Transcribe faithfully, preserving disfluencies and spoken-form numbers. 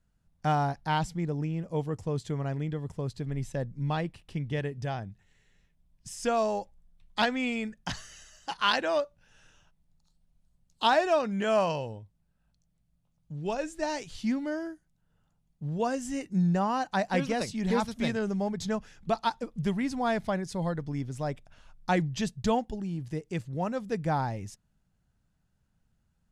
uh, asked me to lean over close to him, and I leaned over close to him, and he said, Mike can get it done. So, I mean, I don't, I don't know. Was that humor? Was it not? I, I guess you'd have to be there in the moment to know. But I, the reason why I find it so hard to believe is like, I just don't believe that if one of the guys